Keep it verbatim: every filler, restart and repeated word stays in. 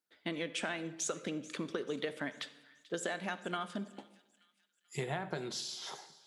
and you're trying something completely different. Does that happen often? It happens